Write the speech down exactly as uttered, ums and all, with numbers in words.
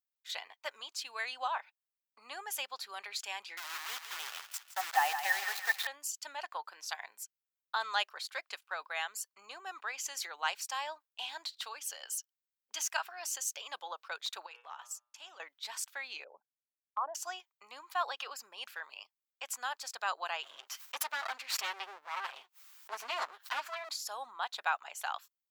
that meets you where you are. Noom is able to understand your unique needs, from dietary restrictions to medical concerns. Unlike restrictive programs, Noom embraces your lifestyle and choices. Discover a sustainable approach to weight loss, tailored just for you. Honestly, Noom felt like it was made for me. It's not just about what I eat, it's about understanding why. With Noom, I've learned so much about myself.